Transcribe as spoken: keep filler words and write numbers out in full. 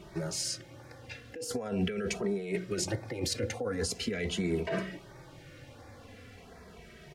This, this one, Donor twenty-eight, was nicknamed Notorious P I G.